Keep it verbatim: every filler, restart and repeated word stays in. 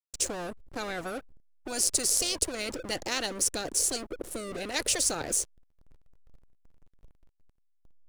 chore, however, was to see to it that Adams got sleep, food, and exercise.